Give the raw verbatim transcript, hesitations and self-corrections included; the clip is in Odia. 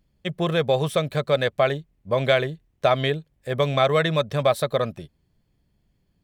ମଣିପୁରରେ ବହୁ ସଂଖ୍ୟକ ନେପାଳୀ, ବଙ୍ଗାଳୀ, ତାମିଲ ଏବଂ ମାରୱାଡି ମଧ୍ୟ ବାସ କରନ୍ତି ।